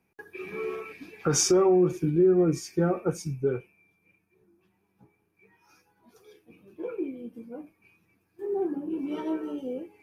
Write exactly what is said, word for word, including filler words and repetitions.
Ass-a ur telli, azekka ad tedder.